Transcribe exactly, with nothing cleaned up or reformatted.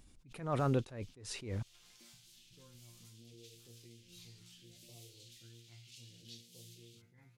We cannot undertake this here.